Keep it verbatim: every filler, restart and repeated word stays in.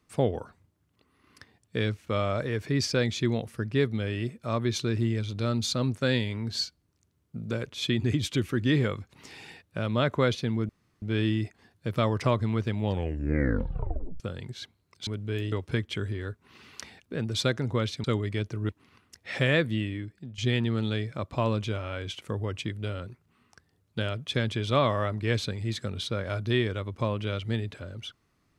for. If uh, if he's saying she won't forgive me, obviously he has done some things that she needs to forgive. Uh, my question would be, if I were talking with him one-on-one, things would be a picture here. And the second question, so we get the, have you genuinely apologized for what you've done? Now, chances are, I'm guessing he's going to say, I did. I've apologized many times.